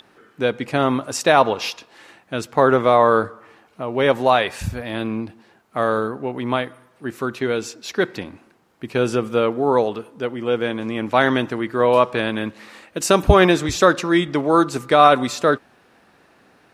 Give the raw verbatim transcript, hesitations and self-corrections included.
that become established as part of our uh, way of life and our what we might refer to as scripting, because of the world that we live in and the environment that we grow up in. And at some point, as we start to read the words of God, we start